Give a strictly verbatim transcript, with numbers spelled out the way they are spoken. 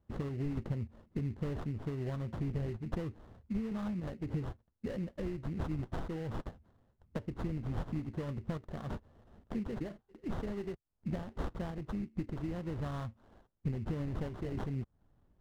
so here you come in person for one or two days. But so you and I met because an agency sourced opportunities for you to go on the podcast. Can you share with us that strategy? Because the others are, you know, joint associations,